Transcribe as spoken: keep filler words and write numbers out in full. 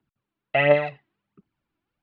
ẹ